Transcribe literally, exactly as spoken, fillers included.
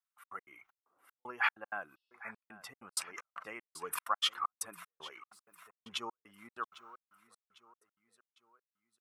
free, fully halal, and continuously updated with fresh content daily. Enjoy the user